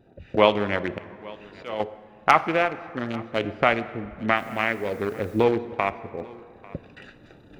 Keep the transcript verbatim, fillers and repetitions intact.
welder and everything. So after that experience, I decided to mount my welder as low as possible.